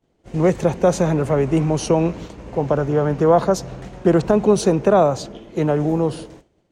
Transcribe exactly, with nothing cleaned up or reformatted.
Nuestras tasas de analfabetismo son comparativamente bajas, pero están concentradas en algunos